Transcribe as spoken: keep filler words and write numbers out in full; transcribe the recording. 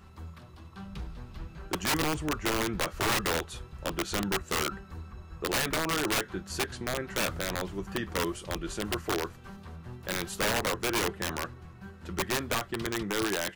The juveniles were joined by four adults on December third. The landowner erected six mine trap panels with T-posts on December fourth and installed our video camera to begin documenting their reaction